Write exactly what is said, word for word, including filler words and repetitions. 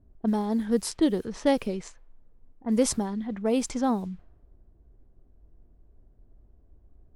a man who had stood at the staircase, and this man had raised his arm.